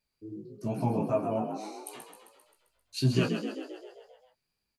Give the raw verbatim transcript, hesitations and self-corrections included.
J'entends dans ta voix. Je dirais